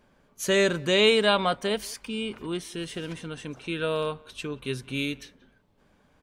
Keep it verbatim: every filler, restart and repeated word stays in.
Cerdeira Matewski, łysy siedemdziesiąt osiem kilo, kciuk jest git.